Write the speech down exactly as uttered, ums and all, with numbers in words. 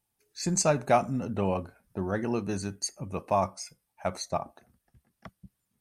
Since I've gotten a dog, the regular visits of the fox have stopped.